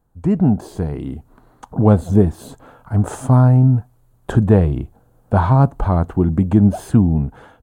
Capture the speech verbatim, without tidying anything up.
didn't say was this: I'm fine today. The hard part will begin soon.